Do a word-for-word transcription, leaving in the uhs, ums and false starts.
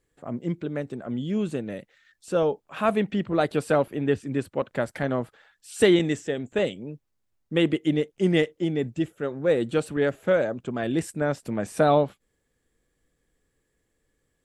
I'm implementing, I'm using it. So having people like yourself in this in this podcast kind of saying the same thing, maybe in a in a in a different way, just reaffirm to my listeners, to myself,